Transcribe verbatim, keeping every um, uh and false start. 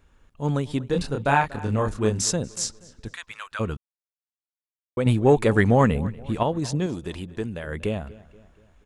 Only he'd been to the back of the north wind since. There could be no doubt of it. When he woke every morning, he always knew that he'd been there again.